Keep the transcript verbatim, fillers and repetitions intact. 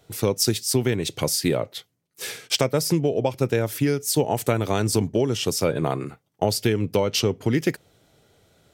vierzig zu wenig passiert. Stattdessen beobachtet er viel zu oft ein rein symbolisches Erinnern, aus dem deutsche Politiker